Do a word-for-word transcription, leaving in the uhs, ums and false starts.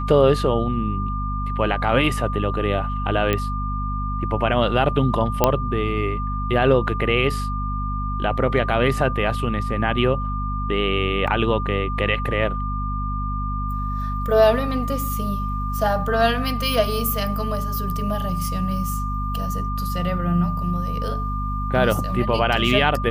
todo eso un tipo la cabeza te lo crea a la vez. Tipo para darte un confort de, de algo que crees, la propia cabeza te hace un escenario de algo que querés creer. Probablemente sí. O sea, probablemente y ahí sean como esas últimas reacciones que hace tu cerebro, ¿no? Como de... Uh, claro, no sé, tipo para aliviarte.